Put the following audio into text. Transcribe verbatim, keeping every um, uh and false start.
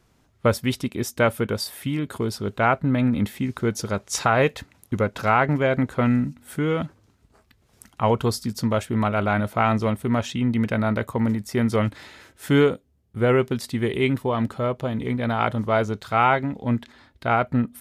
was wichtig ist dafür, dass viel größere Datenmengen in viel kürzerer Zeit übertragen werden können für Autos, die zum Beispiel mal alleine fahren sollen, für Maschinen, die miteinander kommunizieren sollen, für Variables, die wir irgendwo am Körper in irgendeiner Art und Weise tragen und Daten